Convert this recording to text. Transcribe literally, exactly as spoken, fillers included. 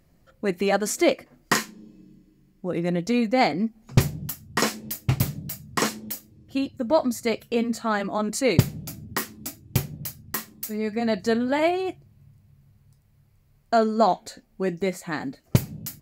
with the other stick. What you're going to do then, keep the bottom stick in time on two. So you're going to delay a lot with this hand.